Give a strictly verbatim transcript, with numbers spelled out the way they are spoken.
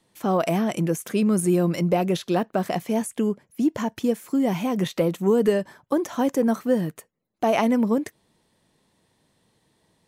V R-Industriemuseum in Bergisch Gladbach erfährst du, wie Papier früher hergestellt wurde und heute noch wird. Bei einem Rundgang